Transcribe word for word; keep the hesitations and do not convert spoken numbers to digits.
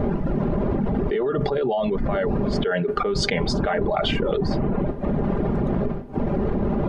They were to play along with fireworks during the post-game Sky Blast shows.